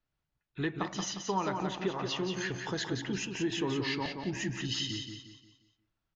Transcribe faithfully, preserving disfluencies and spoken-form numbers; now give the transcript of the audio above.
Les participants à la conspiration furent presque tous tués sur le champ ou suppliciés.